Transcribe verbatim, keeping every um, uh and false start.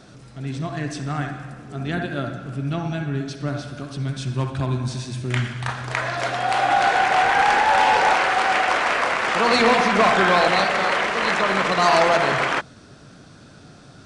And he's not here tonight. And the editor of the No Memory Express forgot to mention Rob Collins. This is for him. I don't think he wants to rock and roll, mate. I think he's got enough of that already.